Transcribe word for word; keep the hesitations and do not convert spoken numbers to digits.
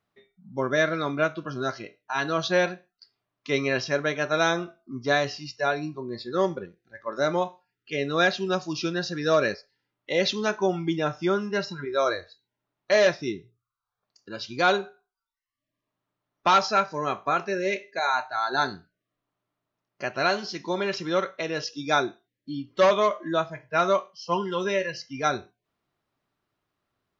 volver a renombrar tu personaje, a no ser que en el server catalán ya existe alguien con ese nombre. Recordemos que no es una fusión de servidores, es una combinación de servidores. Es decir, el Esquigal pasa a formar parte de Catalán. Catalán se come el servidor El Esquigal y todo lo afectado son lo de El Esquigal.